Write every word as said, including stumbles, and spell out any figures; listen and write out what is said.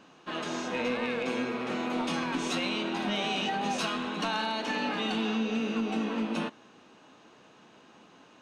Same thing somebody do.